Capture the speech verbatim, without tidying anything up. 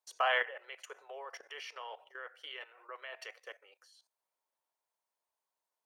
inspired and mixed with more traditional European Romantic techniques.